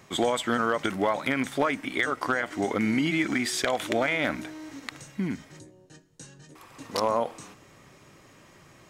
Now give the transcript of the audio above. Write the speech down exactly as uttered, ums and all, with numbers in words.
is lost or interrupted while in flight, the aircraft will immediately self-land. Hmm. Well,